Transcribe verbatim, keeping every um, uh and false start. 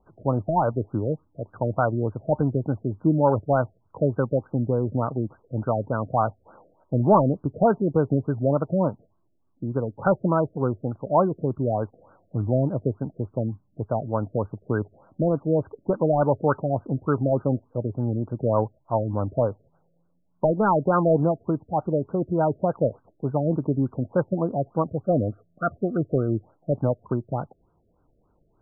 twenty-five this year. That's twenty-five years of helping businesses do more with less, close their books in days, not weeks, and drive down costs. And one, because your business is one of a kind. You get a customized solution for all your K P Is in one efficient system with that one source of truth. Manage risk, get reliable forecasts, improve margins, everything you need to grow all in one place. Right now, download NetSuite's popular K P I checklist, designed to give you consistently excellent performance, absolutely free at netsuite dot com.